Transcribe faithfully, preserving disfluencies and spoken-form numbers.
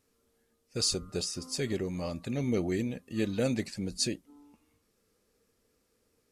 Taseddast d tagruma n tnumawin yellan deg tmetti.